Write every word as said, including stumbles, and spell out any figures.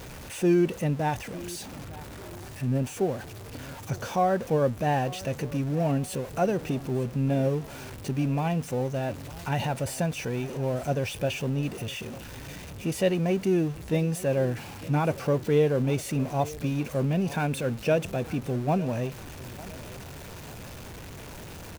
food, and bathrooms. And then four, a card or a badge that could be worn so other people would know to be mindful that I have a sensory or other special need issue. He said he may do things that are not appropriate or may seem offbeat or many times are judged by people one way,